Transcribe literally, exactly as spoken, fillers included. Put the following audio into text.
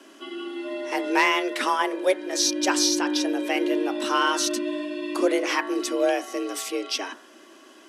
Had mankind witnessed just such an event in the past? Could it happen to Earth in the future?